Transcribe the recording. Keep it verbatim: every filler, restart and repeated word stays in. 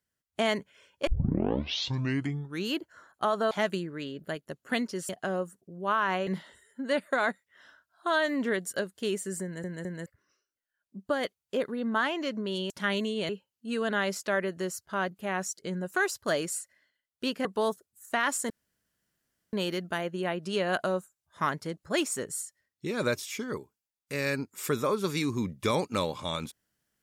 And it's a fascinating read, although heavy read, like the print is of why there are hundreds of cases in this, in this, in this. But it reminded me, Tiny, you and I started this podcast in the first place because we're both fascinated by the idea of haunted places. Yeah, that's true. And for those of you who don't know Hans